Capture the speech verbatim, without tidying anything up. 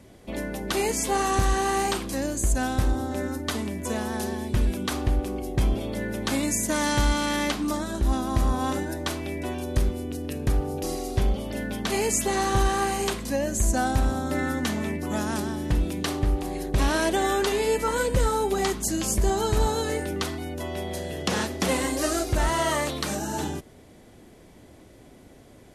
It's like there's something dying inside my heart. It's like there's someone crying. I don't even know where to start. I can't look back up.